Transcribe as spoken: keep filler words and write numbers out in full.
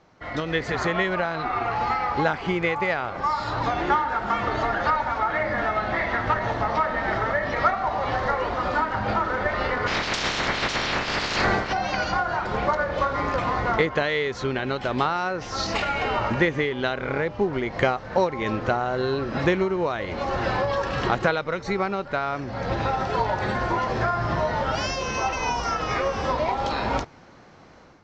donde se celebran las jineteadas. Esta es una nota más desde la República Oriental del Uruguay. Hasta la próxima nota.